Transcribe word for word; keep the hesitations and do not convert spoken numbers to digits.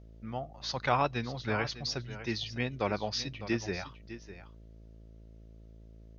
Sankara dénonce les responsabilités humaines dans l'avancée du désert.